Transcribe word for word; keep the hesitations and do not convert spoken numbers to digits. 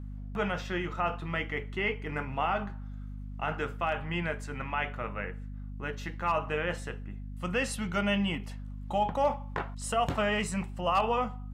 I'm gonna show you how to make a cake in a mug under five minutes in the microwave. Let's check out the recipe. For this we're gonna need cocoa, self-raising flour,